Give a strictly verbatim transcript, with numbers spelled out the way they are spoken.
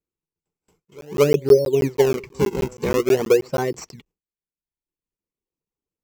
Red railing formed complete lengths of derby on both sides.